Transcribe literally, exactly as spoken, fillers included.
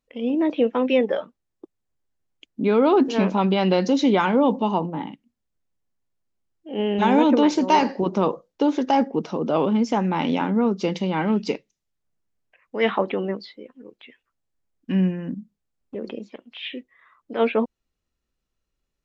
诶，那挺方便的。牛肉挺那方便的，就是羊肉不好买，羊嗯，那就肉都是带买牛肉。骨头，都是带骨头的。我很想买羊肉卷成羊肉卷。我也好久没有吃羊肉卷，嗯。有点想吃。到时候。